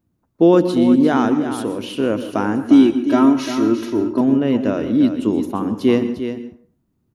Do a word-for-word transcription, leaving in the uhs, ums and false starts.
波吉亚寓所是梵蒂冈使土宫内的一组房间。